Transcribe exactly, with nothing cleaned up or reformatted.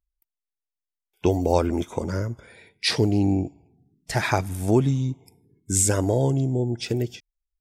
دنبال میکنم، چون این تحولی زمانی ممکنه که